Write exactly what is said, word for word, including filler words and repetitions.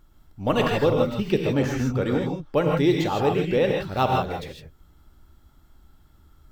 મને ખબર નથી કે તમે શું કર્યું, પણ તે ચાવેલી પેન ખરાબ લાગે છે.